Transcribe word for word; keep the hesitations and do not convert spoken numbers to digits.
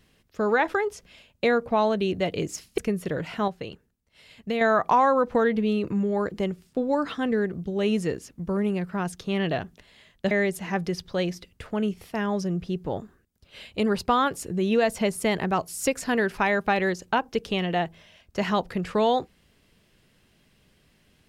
For reference, air quality that is considered healthy. There are reported to be more than four hundred blazes burning across Canada. The fires have displaced twenty thousand people. In response, the U S has sent about six hundred firefighters up to Canada to help control